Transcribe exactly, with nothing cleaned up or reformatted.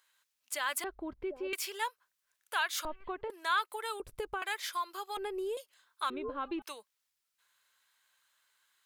যা যা করতে চেয়েছিলাম তার সবকটা না করে উঠতে পারার সম্ভাবনা নিয়েই আমি ভাবিত।